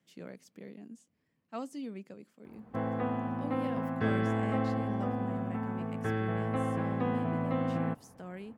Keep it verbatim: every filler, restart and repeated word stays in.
your experience. How was the Eureka Week for you? Oh yeah, of course. I actually love my Eureka Week experience. So maybe let me share a story.